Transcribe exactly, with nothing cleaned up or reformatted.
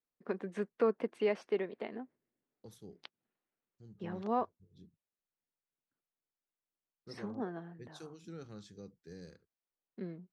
ほんとずっと徹夜してるみたいな。あ、そう。本当にそんなやば。感じ。だから、そうなんめっちゃ面だ。白い話があって、うん。